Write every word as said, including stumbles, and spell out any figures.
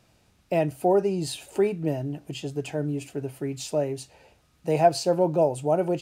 And for these freedmen, which is the term used for the freed slaves, they have several goals, one of which